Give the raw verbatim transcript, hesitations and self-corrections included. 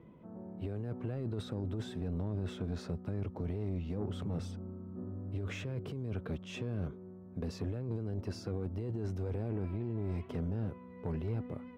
Jo neapleido saldus vienovės su visata ir kūrėjų jausmas, jog šią akimirką čia, besilengvinantis savo dėdės dvarelio Vilniuje kieme po liepa,